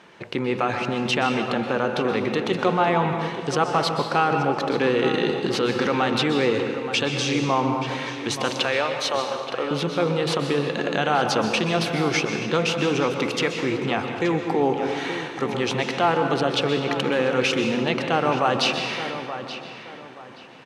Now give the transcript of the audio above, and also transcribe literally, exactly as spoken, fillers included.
Takimi wahnięciami temperatury. Gdy tylko mają zapas pokarmu, który zgromadziły przed zimą wystarczająco, to zupełnie sobie radzą. Przyniosły już dość dużo w tych ciepłych dniach pyłku, również nektaru, bo zaczęły niektóre rośliny nektarować.